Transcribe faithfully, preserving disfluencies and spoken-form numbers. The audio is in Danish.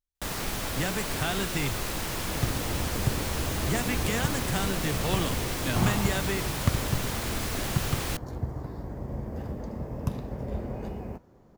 Jeg vil kalde det... Jeg vil gerne kalde det huller, ja. Men jeg vil...